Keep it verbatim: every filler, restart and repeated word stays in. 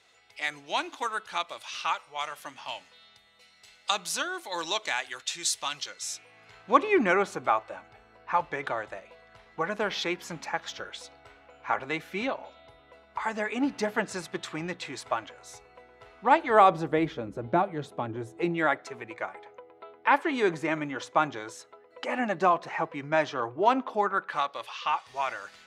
and one quarter cup of hot water from home. Observe or look at your two sponges. What do you notice about them? How big are they? What are their shapes and textures? How do they feel? Are there any differences between the two sponges? Write your observations about your sponges in your activity guide. After you examine your sponges, get an adult to help you measure one quarter cup of hot water